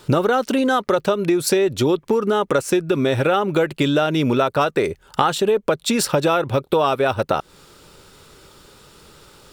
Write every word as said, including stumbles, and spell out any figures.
નવરાત્રિના પ્રથમ દિવસે, જોધપુરના પ્રસિદ્ધ મહેરામગઢ કિલ્લાની મુલાકાતે, આશરે પચ્ચીસ હજાર ભક્તો આવ્યા હતા.